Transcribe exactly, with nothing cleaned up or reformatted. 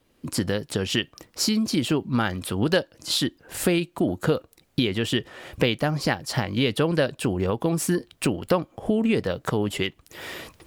指的则是新技术满足的是非顾客，也就是被当下产业中的主流公司主动忽略的客户群。